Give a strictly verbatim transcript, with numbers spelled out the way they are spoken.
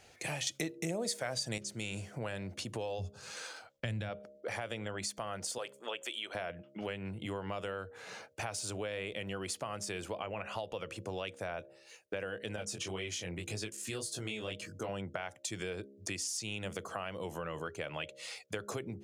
Gosh, it, it always fascinates me when people end up having the response like like that you had when your mother passes away, and your response is, well, I want to help other people like that, that are in that situation, because it feels to me like you're going back to the, the scene of the crime over and over again. Like there couldn't